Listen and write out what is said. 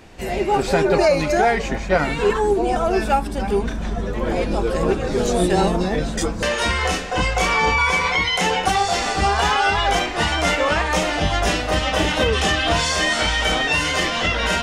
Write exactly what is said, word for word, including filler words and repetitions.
Dat zijn toch van die kruisjes, ja. Je hoeft niet alles af te doen. Nee, dat is zo.